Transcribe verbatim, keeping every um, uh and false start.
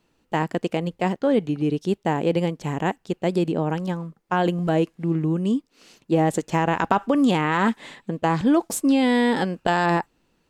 kita ketika nikah tuh ada di diri kita ya, dengan cara kita jadi orang yang paling baik dulu nih ya, secara apapun ya, entah looks-nya, entah